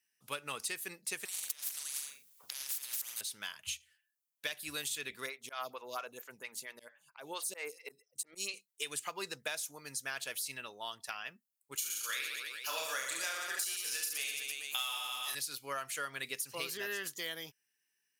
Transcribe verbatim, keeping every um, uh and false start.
But no, Tiffany, Tiffany definitely benefited from this match. Becky Lynch did a great job with a lot of different things here and there. I will say, it, to me, it was probably the best women's match I've seen in a long time, which was great. However, I do have a critique because it's me, um, and this is where I'm sure I'm going to get some hate. Close your ears, Danny.